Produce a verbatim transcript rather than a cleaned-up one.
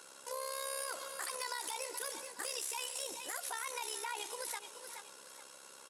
أنما غنمتم من شيء فأن لله خمسه